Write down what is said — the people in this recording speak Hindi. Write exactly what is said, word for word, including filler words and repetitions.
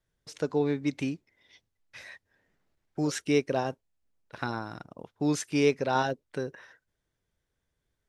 पुस्तकों में भी थी। फूस की एक रात। हाँ, फूस की एक रात।